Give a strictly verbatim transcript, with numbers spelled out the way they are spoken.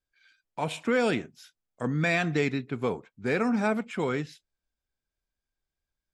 Australians are mandated to vote. They don't have a choice.